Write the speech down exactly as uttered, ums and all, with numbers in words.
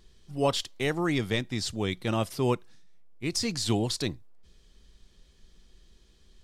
watched every event this week and I've thought, it's exhausting.